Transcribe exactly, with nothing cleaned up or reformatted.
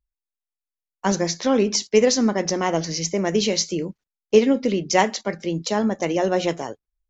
Els gastròlits, pedres emmagatzemades al sistema digestiu, eren utilitzats per trinxar el material vegetal.